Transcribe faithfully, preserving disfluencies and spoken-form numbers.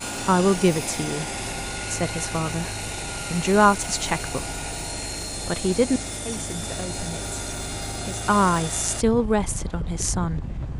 "I will give it to you," said his father, and drew out his checkbook. But he didn't hasten to open it. His eyes still rested on his son,